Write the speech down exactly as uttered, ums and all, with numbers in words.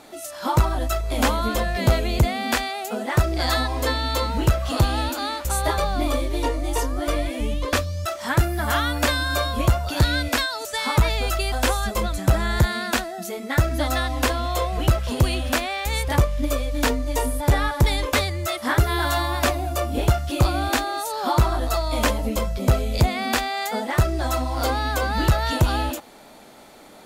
It's harder every day, but I know we can't stop living this way. I know it gets hard for us sometimes, and I know we can't stop living this life. I know it gets harder every day, but I know